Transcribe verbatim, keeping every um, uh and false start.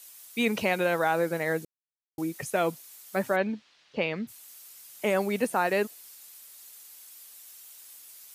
be in Canada rather than Arizona for a week. So my friend came and we decided